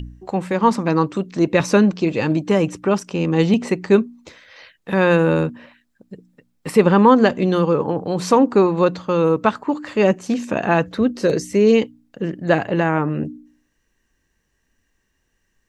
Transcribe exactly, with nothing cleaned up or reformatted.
conférences, enfin dans toutes les personnes que j'ai invitées à Explore, ce qui est magique, c'est que euh, c'est vraiment de la, une, on, on sent que votre parcours créatif à toutes, c'est la, la